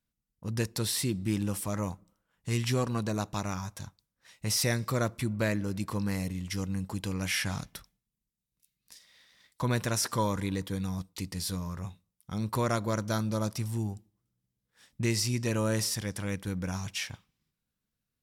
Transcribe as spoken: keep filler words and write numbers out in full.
Ho detto sì, Bill, lo farò. È il giorno della parata e sei ancora più bello di com'eri il giorno in cui t'ho lasciato. Come trascorri le tue notti, tesoro? Ancora guardando la tivù? Desidero essere tra le tue braccia.